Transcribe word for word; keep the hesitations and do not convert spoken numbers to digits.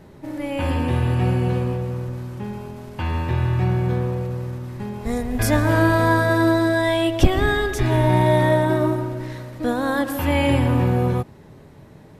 Me and I can't help but feel